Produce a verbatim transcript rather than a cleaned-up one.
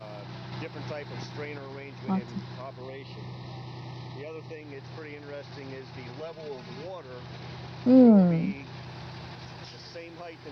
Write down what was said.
Uh, different type of strainer arrangement in operation. The other thing that's pretty interesting is the level of water mm. will be the same height